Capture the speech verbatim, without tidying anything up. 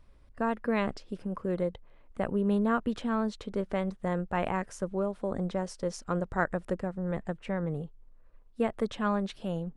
God grant, he concluded, that we may not be challenged to defend them by acts of willful injustice on the part of the government of Germany. Yet the challenge came.